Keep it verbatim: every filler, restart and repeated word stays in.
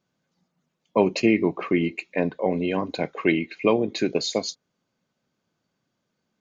Otago Creek and Oneonta Creek flow into the Susquehanna.